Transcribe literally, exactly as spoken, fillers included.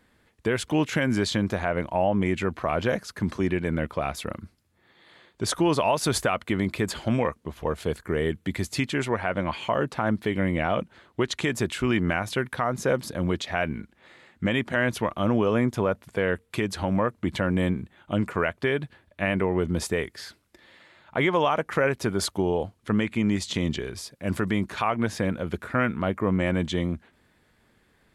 Their school transitioned to having all major projects completed in their classroom. The schools also stopped giving kids homework before fifth grade because teachers were having a hard time figuring out which kids had truly mastered concepts and which hadn't. Many parents were unwilling to let their kids' homework be turned in uncorrected and or with mistakes. I give a lot of credit to the school for making these changes and for being cognizant of the current micromanaging